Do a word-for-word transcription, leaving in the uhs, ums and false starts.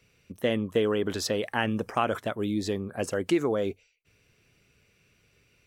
then they were able to say, and the product that we're using as our giveaway